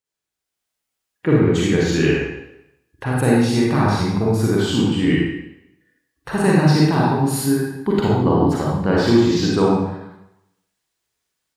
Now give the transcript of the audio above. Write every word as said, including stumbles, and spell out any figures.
更有趣的是，他在一些大型公司的数据，他在那些大公司不同楼层的休息室中